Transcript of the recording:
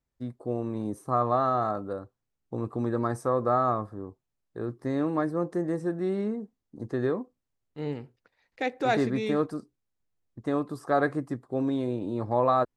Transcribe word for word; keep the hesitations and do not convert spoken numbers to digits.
e come salada, come comida mais saudável, eu tenho mais uma tendência de, entendeu? Hum. O que é que tu E acha tipo, e tem de. outros, e tem outros caras que tipo comem enrolado